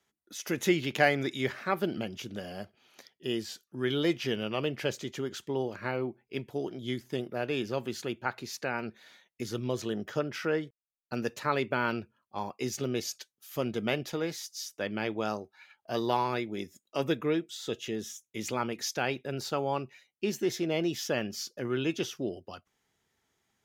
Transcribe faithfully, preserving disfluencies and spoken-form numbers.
strategic aim that you haven't mentioned there is religion, and I'm interested to explore how important you think that is. Obviously, Pakistan is a Muslim country, and the Taliban are Islamist fundamentalists. They may well ally with other groups such as Islamic State and so on. Is this in any sense a religious war? By